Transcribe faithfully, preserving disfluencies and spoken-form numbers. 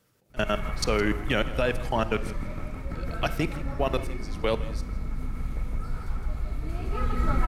Um, so, you know, they've kind of, I think one of the things as well is